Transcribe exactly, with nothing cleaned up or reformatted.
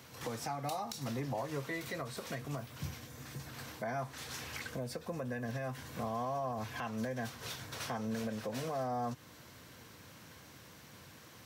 Rồi sau đó mình đi bỏ vô cái cái nồi súp này của mình, phải không? Cái nồi súp của mình đây nè, thấy không? Đó, hành đây nè, hành mình cũng uh,